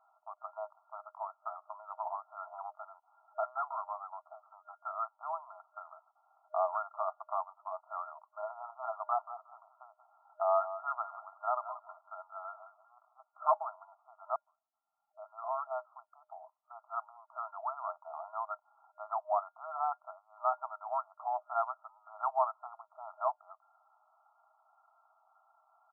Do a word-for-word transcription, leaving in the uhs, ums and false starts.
which was at the Santa Claus Council Interval here in Hamilton, and a number of other locations that are doing this service uh, right across the province of Ontario. And, and again, go back to the C B C uh, survey that we've got about this, and uh, it's, it's troubling when you see the numbers. And there are actually people that are being turned away right now. I know that they don't want to do that. Uh, you knock on the door, you call service, and they don't want to say we can't help you.